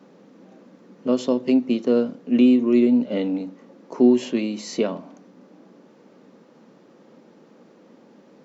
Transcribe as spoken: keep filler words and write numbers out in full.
Law Shau Ping Peter, Li Rulin, and Khoo Swee Chiow.